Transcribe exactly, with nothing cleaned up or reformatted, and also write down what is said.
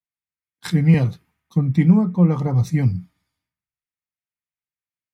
Genial, continúa con la grabación.